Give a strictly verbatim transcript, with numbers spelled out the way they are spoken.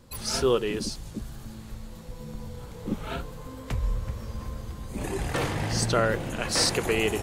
facilities. Start excavating.